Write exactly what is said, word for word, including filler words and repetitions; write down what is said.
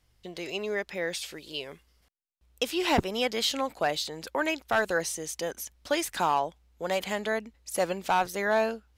and do any repairs for you. If you have any additional questions or need further assistance, please call one eight hundred, seven five zero,